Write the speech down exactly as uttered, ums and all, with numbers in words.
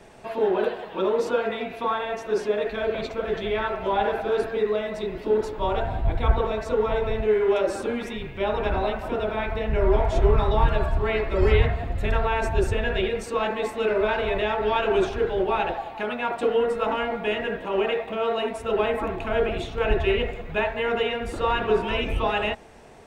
Forward, we'll also need Finance the centre. Kobe strategy out wider. First bid lands in full spotter. A couple of lengths away then to uh, Susie Bell, about a length further back then to Rockshore, and a line of three at the rear. Ten Alas the centre, the inside Miss Literati, and out wider was Triple One. Coming up towards the home bend, and Poetic Pearl leads the way from Kobe strategy. Back near the inside was Need Finance.